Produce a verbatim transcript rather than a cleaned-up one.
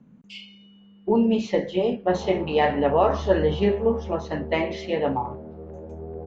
Un missatger va ser enviat llavors a llegir-los la sentència de mort.